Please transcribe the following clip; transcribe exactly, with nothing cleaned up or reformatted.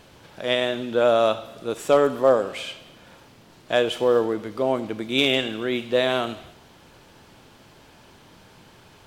and uh, the third verse. That is where we're going to begin and read down